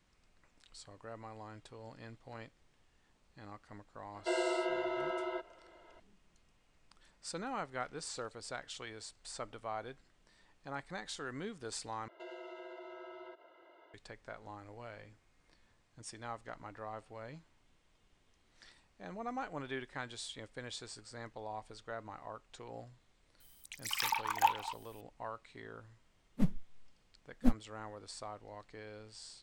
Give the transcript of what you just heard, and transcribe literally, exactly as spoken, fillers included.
So I'll grab my line tool, endpoint, and I'll come across. So now I've got this surface actually is subdivided, and I can actually remove this line. Take that line away, and see now I've got my driveway. And what I might want to do to kind of just you know finish this example off is grab my arc tool, and simply you know there's a little arc here that comes around where the sidewalk is.